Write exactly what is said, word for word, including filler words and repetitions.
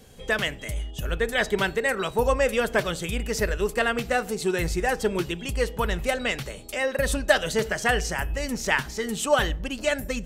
Exactamente. Solo tendrás que mantenerlo a fuego medio hasta conseguir que se reduzca a la mitad y su densidad se multiplique exponencialmente. El resultado es esta salsa densa, sensual, brillante y